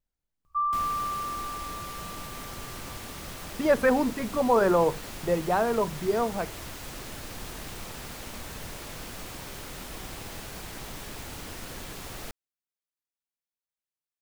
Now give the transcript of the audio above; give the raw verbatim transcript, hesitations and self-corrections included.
Sí, ese es un tic como de los, de ya de los viejos aquí.